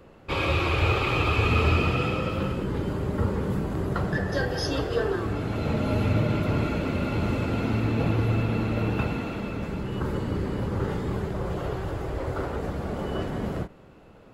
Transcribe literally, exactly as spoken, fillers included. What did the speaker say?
급정지 시 위험함.